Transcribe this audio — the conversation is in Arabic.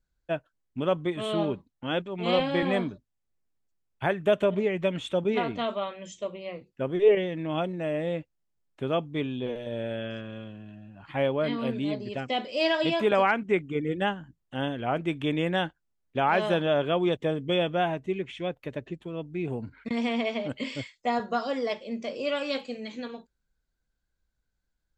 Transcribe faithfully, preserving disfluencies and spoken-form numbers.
مربي اه. اسود، ما يبقى مربي ياه. نمر. هل ده طبيعي؟ ده مش لا طبيعي. طبعا مش طبيعي. طبيعي انه هن ايه تربي ال- آه، حيوان حيوان اليف أليف. بتاع. طب ايه انت لو رأيك؟ عندك جنينه، اه لو عندك جنينه، لو اه. عايزه غاويه تربيه بقى، هاتيلك شويه كتاكيت وربيهم. طب بقول لك، انت ايه رأيك ان احنا ممكن